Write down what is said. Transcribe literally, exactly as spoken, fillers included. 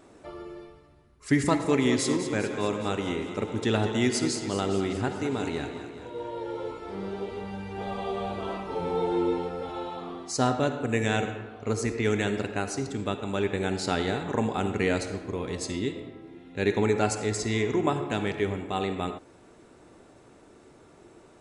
Vivat for Yesus, Percor Mariae, terpujilah hati Yesus melalui hati Maria. Sahabat pendengar Residion yang terkasih, jumpa kembali dengan saya, Romo Andreas Nugroho S Y dari komunitas S Y Rumah Damai Dehon Palembang.